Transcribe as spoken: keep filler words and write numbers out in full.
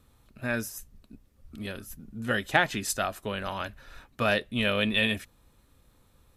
has, you know, very catchy stuff going on. But, you know, and, and if